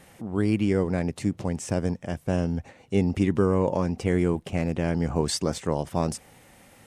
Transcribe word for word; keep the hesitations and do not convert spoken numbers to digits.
Radio ninety-two point seven F M in Peterborough, Ontario, Canada. I'm your host, Lester Alphonse.